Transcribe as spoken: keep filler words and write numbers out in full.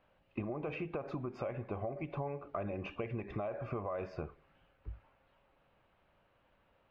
Im Unterschied dazu bezeichnete Honky Tonk eine entsprechende Kneipe für Weiße.